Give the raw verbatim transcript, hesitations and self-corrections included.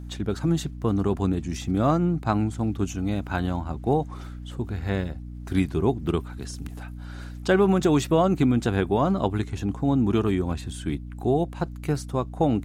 칠백삼십 번으로 보내주시면 방송 도중에 반영하고 소개해 드리도록 노력하겠습니다. 짧은 문자 오십 원, 긴 문자 백 원, 어플리케이션 콩은 무료로 이용하실 수 있고 팟캐스트와 콩,